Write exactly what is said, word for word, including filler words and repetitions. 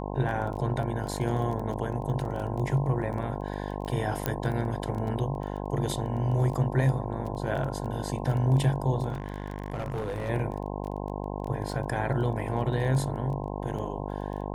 la contaminación, no podemos controlar muchos problemas que afectan a nuestro mundo porque son muy complejos, ¿no? O sea, se necesitan muchas cosas para poder pues sacar lo mejor de eso, ¿no? Pero